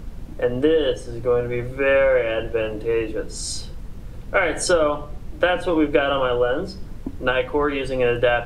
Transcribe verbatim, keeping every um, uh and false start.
And this is going to be very advantageous. Alright, so that's what we've got on my lens. Nikkor using an adaptive